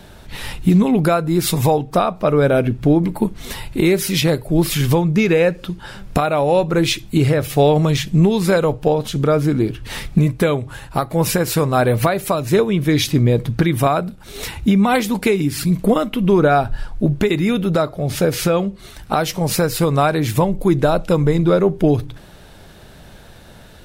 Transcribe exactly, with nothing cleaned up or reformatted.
E no lugar disso voltar para o erário público, esses recursos vão direto para obras e reformas nos aeroportos brasileiros. Então, a concessionária vai fazer o investimento privado e, mais do que isso, enquanto durar o período da concessão, as concessionárias vão cuidar também do aeroporto.